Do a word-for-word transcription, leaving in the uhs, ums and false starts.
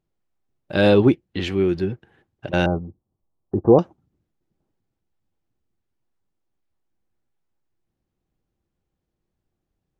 Heu, oui, j'ai joué aux deux. Hem, et toi?